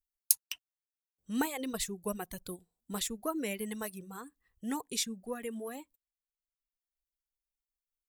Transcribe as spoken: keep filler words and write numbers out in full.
Maya nĩ macungwa matatũ. Macungwa merĩ nĩ magima, no icungwa rĩmwe